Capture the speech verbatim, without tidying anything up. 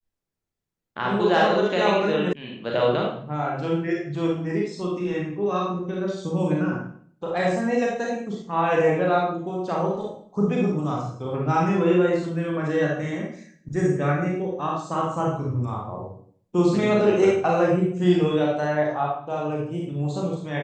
आपको उनको ज्यादा कुछ अगर क्या करने की होगा कि, जरूरत हम्म, बताओ तो। हाँ, जो लि- जो लिरिक्स होती है इनको आप उनके अगर सुनोगे ना, तो ऐसा नहीं लगता कि कुछ आ रहे हैं। अगर आप उनको चाहो तो खुद भी गुनगुना सकते हो। और गाने वही भाई सुनने में मजे आते हैं जिस गाने को आप साथ साथ गुनगुना पाओ। तो उसमें मतलब बिल्कुल एक बिल्कुल। अलग ही फील हो जाता है, आपका अलग ही इमोशन उसमें